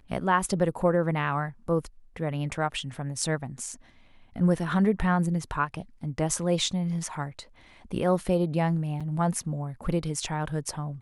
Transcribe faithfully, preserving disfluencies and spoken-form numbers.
It lasted but a quarter of an hour, both dreading interruption from the servants. And with a hundred pounds in his pocket and desolation in his heart, the ill-fated young man once more quitted his childhood's home.